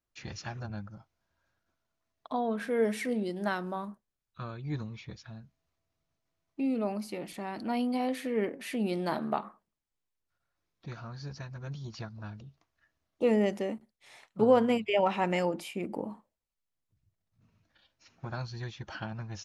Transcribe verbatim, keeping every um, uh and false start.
雪山的那个，哦，是是云南吗？呃，玉龙雪山。玉龙雪山，那应该是是云南吧？对，好像是在那个丽江那里。对对对，不过那嗯，边我还没有去过。我当时就去爬那个